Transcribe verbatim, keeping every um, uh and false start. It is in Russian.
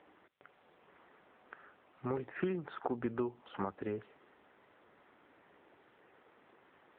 мультфильм скуби ду смотреть